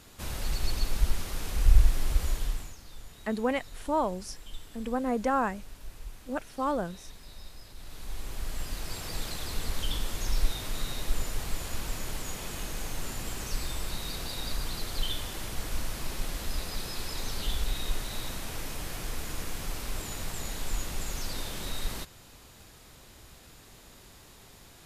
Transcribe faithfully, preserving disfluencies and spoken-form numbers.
And when it falls, and when I die, what follows?